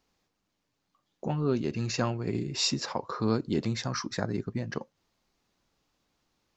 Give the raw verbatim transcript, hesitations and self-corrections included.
光萼野丁香为茜草科野丁香属下的一个变种。